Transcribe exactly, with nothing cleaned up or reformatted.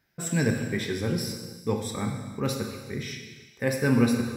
Üstüne de kırk beş yazarız. doksan. Burası da kırk beş. Tersten burası da kırk beş.